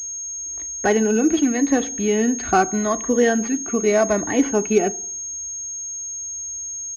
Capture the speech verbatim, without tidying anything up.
Bei den Olympischen Winterspielen traten Nordkorea und Südkorea beim Eishockey als